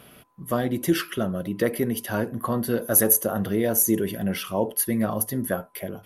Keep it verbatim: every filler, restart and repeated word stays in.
Weil die Tischklammer die Decke nicht halten konnte, ersetzte Andreas sie durch eine Schraubzwinge aus dem Werkkeller.